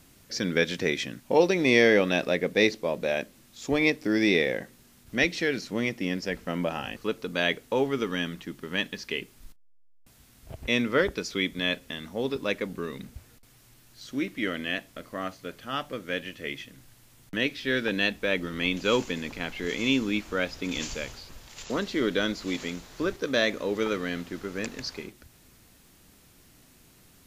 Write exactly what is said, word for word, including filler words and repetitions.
And vegetation. Holding the aerial net like a baseball bat, swing it through the air. Make sure to swing at the insect from behind. Flip the bag over the rim to prevent escape. Invert the sweep net and hold it like a broom. Sweep your net across the top of vegetation. Make sure the net bag remains open to capture any leaf-resting insects. Once you are done sweeping, flip the bag over the rim to prevent escape.